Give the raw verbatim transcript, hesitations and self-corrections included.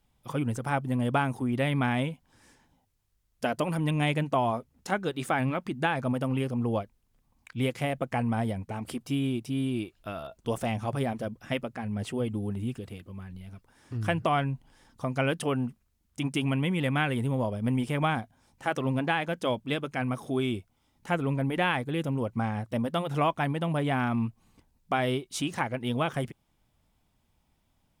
เขาอยู่ในสภาพเป็นยังไงบ้างคุยได้ไหมจะต้องทำยังไงกันต่อถ้าเกิดอีกฝ่ายนึงรับผิดได้ก็ไม่ต้องเรียกตำรวจเรียกแค่ประกันมาอย่างตามคลิปที่ที่ตัวแฟนเขาพยายามจะให้ประกันมาช่วยดูในที่เกิดเหตุประมาณนี้ครับขั้นตอนของการรถชนจริงๆมันไม่มีอะไรมากเลยอย่างที่ผมบอกไปมันมีแค่ว่าถ้าตกลงกันได้ก็จบเรียกประกันมาคุยถ้าตกลงกันไม่ได้ก็เรียกตำรวจมาแต่ไม่ต้องทะเลาะกันไม่ต้องพยายามไปชี้ขาดกันเองว่าใคร